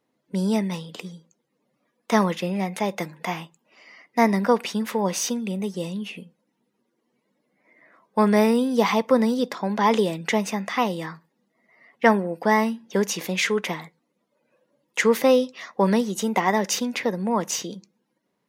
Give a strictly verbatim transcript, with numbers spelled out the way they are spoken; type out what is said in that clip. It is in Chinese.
你也美丽，但我仍然在等待那能够平抚我心灵的言语。我们也还不能一同把脸转向太阳，让五官有几分舒展，除非我们已经达到清澈的默契，